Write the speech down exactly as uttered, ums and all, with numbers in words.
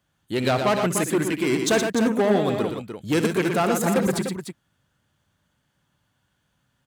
எங்க அபார்ட்மெண்ட் செக்யூரிட்டிக்கு சட்டுன்னு கோவம் வந்துரும். எதுக்கு எடுத்தாலும் சண்டை பிடிச்சு